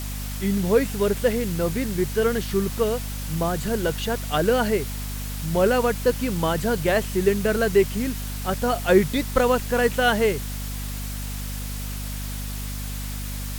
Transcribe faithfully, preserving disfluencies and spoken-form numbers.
इनव्हॉइसवरचं हे नवीन वितरण शुल्क माझ्या लक्षात आलं आहे. मला वाटतं की माझ्या गॅस सिलेंडरला देखील आता ऐटीत प्रवास करायचा आहे.